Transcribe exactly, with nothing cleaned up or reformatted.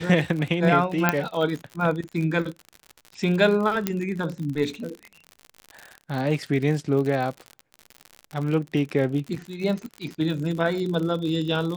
नहीं गया नहीं हूँ ठीक मैं, है। और इसमें अभी सिंगल सिंगल ना जिंदगी सबसे बेस्ट लग रही हाँ एक्सपीरियंस लोग हैं आप, हम लोग ठीक है अभी। है। एक्सपीरियंस एक्सपीरियंस नहीं भाई, मतलब ये जान लो